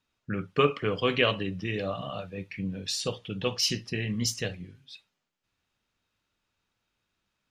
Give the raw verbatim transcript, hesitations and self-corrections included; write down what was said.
Le peuple regardait Dea avec une sorte d'anxiété mystérieuse.